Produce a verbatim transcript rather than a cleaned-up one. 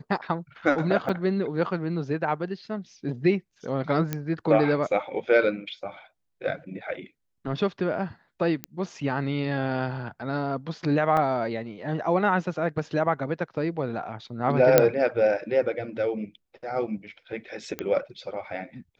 وبناخد منه وبناخد منه زيت عباد الشمس، الزيت، وانا كان قصدي الزيت كل ده صح بقى. صح، وفعلا مش صح، يعني دي حقيقة. انا شفت بقى. طيب بص يعني آه، انا بص اللعبة يعني يعني- او انا عايز اسألك بس اللعبة عجبتك طيب ولا لا عشان نلعبها لا، تاني. لعبة لعبة جامدة وممتعة، ومش بتخليك تحس بالوقت بصراحة يعني.